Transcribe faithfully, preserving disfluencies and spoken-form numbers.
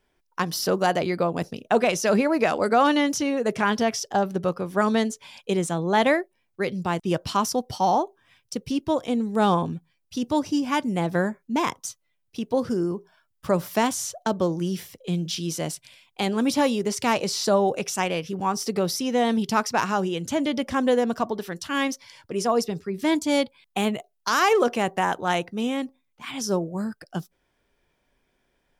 I'm so glad that you're going with me. Okay, so here we go. We're going into the context of the book of Romans. It is a letter written by the Apostle Paul to people in Rome, people he had never met, people who profess a belief in Jesus. And let me tell you, this guy is so excited. He wants to go see them. He talks about how he intended to come to them a couple different times, but he's always been prevented. And I look at that like, man, that is a work of